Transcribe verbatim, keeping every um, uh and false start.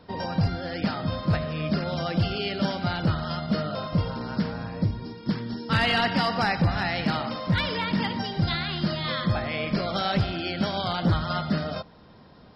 哎呀，小乖乖呀！